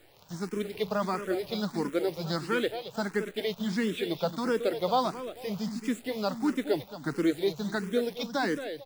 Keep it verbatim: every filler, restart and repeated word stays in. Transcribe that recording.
Сотрудники правоохранительных органов задержали сорокапятилетнюю женщину, которая торговала синтетическим наркотиком, который известен как белый китаец.